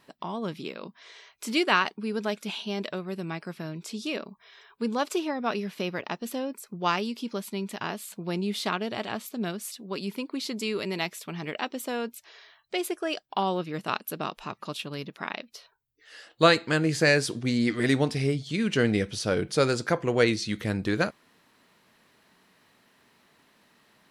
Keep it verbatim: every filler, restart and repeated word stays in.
all of you. To do that, we would like to hand over the microphone to you. We'd love to hear about your favorite episodes, why you keep listening to us, when you shouted at us the most, what you think we should do in the next one hundred episodes, basically all of your thoughts about Pop Culturally Deprived. Like Mandy says, we really want to hear you during the episode, so there's a couple of ways you can do that.